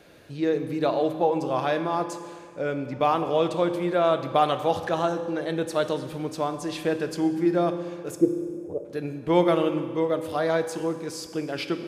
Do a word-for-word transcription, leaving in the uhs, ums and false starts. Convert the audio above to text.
Hier im Wiederaufbau unserer Heimat. Die Bahn rollt heute wieder, die Bahn hat Wort gehalten, Ende zweitausendfünfundzwanzig fährt der Zug wieder. Es gibt den Bürgerinnen und Bürgern Freiheit zurück, es bringt ein Stück